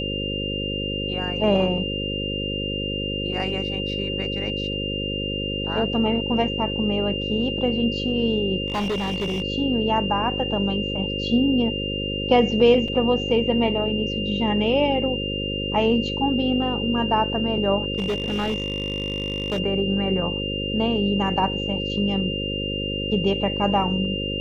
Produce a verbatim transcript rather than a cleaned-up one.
E aí, É, e aí a gente vê direitinho, eu tá? também vou conversar com o meu aqui pra gente combinar direitinho e a data também certinha, que às vezes para vocês é melhor início de janeiro, aí a gente combina uma data melhor que dê para nós poderem ir melhor, né? Ir na data certinha que dê para cada um.